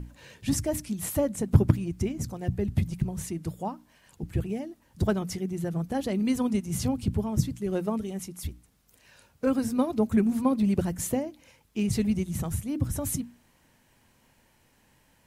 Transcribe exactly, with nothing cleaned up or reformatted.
jusqu'à ce qu'il cède cette propriété, ce qu'on appelle pudiquement ses droits, au pluriel, droit d'en tirer des avantages, à une maison d'édition qui pourra ensuite les revendre et ainsi de suite. Heureusement, donc, le mouvement du libre accès et celui des licences libres